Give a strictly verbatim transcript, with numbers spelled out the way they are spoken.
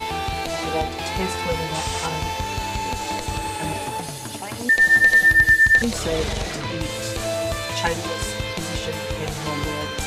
So then test whether that card is changed. He said it changes position depending on where